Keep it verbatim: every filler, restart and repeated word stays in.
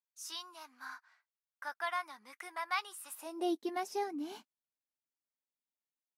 新年も心の向くままに進んでいきましょうね。